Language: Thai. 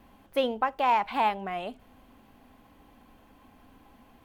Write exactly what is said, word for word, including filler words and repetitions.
จริงปะแกแพงไหม